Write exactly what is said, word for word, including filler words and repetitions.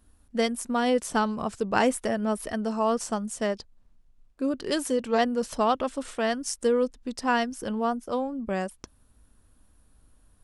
Then smiled some of the bystanders, and the hall son said, "Good is it when the thought of a friend stirreth betimes in one's own breast."